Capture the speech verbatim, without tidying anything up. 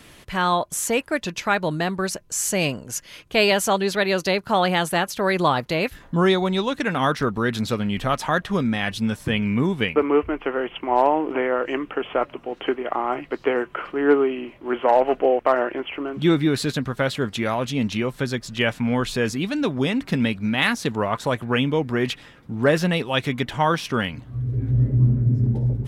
Pal, sacred to tribal members, sings. K S L News Radio's Dave Cawley has that story live. Dave? Maria, when you look at an arch or a bridge in southern Utah, it's hard to imagine the thing moving. The movements are very small. They are imperceptible to the eye, but they're clearly resolvable by our instruments. U of U Assistant Professor of Geology and Geophysics Jeff Moore says even the wind can make massive rocks like Rainbow Bridge resonate like a guitar string.